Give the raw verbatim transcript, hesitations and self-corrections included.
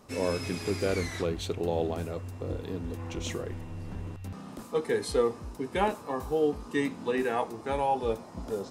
or can put that in place, it'll all line up uh, and look just right. Okay, so we've got our whole gate laid out. We've got all the, the